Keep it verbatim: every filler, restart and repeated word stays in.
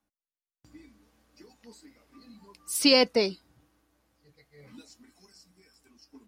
siete